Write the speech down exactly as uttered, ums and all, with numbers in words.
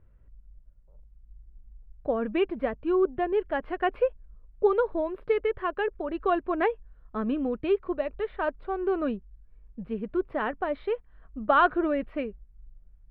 Corbett জাতীয় উদ্যানের কাছাকাছি কোনো হোমস্টেতে থাকার পরিকল্পনায় আমি মোটেই খুব একটা স্বাচ্ছন্দ্য নই, যেহেতু চারপাশে বাঘ রয়েছে।